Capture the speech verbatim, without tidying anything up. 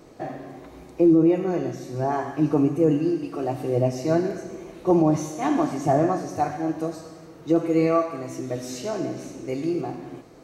El gobierno de la ciudad, el Comité Olímpico, las federaciones, como estamos y sabemos estar juntos, yo creo que las inversiones de Lima